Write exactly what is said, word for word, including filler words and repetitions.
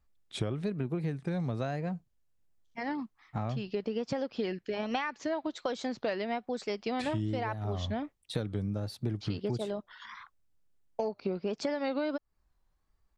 चल फिर बिल्कुल खेलते हैं, मजा आएगा। है ना। हाँ। ठीक है ठीक है, चलो खेलते हैं। मैं आपसे ना कुछ क्वेश्चंस पहले मैं पूछ लेती हूँ, है ना, ठीक फिर है, आप हाँ। पूछना। चल बिंदास, बिल्कुल ठीक है पूछ। चलो। ओके ओके, चलो मेरे को ये